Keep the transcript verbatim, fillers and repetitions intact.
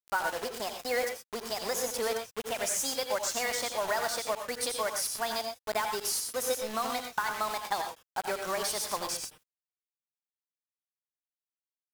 Father, that we can't hear it, we can't listen to it, we can't receive it or cherish it or relish it or preach it or explain it without the explicit moment-by-moment help of your gracious Holy Spirit.